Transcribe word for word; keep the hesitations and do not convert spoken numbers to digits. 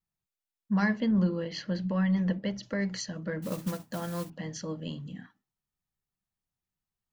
Marvin Lewis was born in the Pittsburgh suburb of McDonald, Pennsylvania.